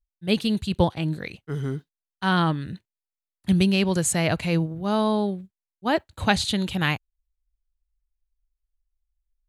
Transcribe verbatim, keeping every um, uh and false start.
making people angry. Mm-hmm. Um, and being able to say, okay, well, what question can I